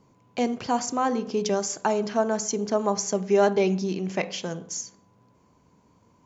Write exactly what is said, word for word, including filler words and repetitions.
and plasma leakages are in turn a symptom of severe dengue infections.